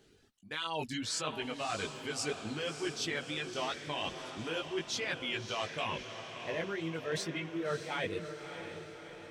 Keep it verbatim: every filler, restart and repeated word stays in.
Now do something about it. Visit live with champion dot com. live with champion dot com. At Emory University, we are guided